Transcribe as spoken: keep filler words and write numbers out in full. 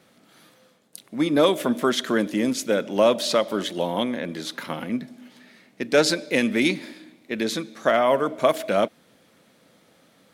We know from First Corinthians that love suffers long and is kind. It doesn't envy. It isn't proud or puffed up.